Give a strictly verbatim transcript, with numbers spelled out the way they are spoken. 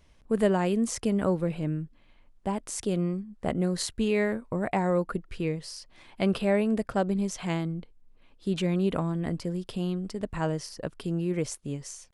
with a lion's skin over him, that skin that no spear or arrow could pierce, and carrying the club in his hand, he journeyed on until he came to the palace of King Eurystheus.